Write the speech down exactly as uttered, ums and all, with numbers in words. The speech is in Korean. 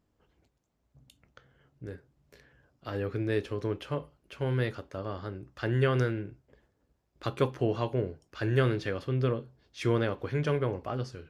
네. 아니요, 근데 저도 처, 처음에 갔다가 한 반년은 박격포 하고 반년은 제가 손들어 지원해갖고 행정병으로 빠졌어요.